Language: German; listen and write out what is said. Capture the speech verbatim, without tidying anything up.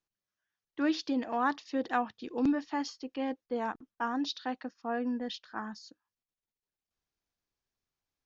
Durch den Ort führt auch die unbefestigte, der Bahnstrecke folgende Straße.